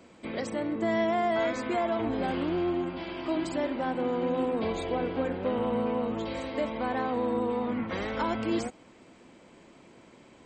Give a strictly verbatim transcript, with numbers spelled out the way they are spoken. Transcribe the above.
Presentes vieron la luz, conservados cual cuerpos de faraón. Aquí